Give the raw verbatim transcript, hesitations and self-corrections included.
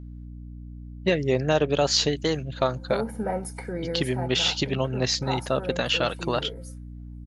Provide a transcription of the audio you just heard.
Ya yeniler biraz şey değil mi kanka? Both men's careers had not been iki bin beş-iki bin on nesline hitap eden prosperous for a few şarkılar. years.